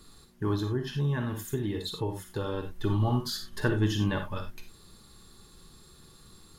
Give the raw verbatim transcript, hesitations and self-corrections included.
It was originally an affiliate of the DuMont Television Network.